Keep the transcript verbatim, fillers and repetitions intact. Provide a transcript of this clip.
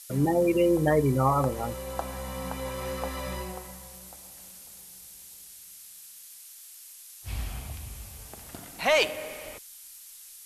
Maybe, maybe not, I don't know. Hey!